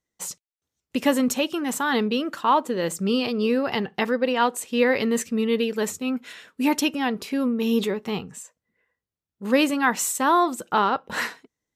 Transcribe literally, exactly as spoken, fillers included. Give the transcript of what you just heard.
Because in taking this on and being called to this, me and you and everybody else here in this community listening, we are taking on two major things. Raising ourselves up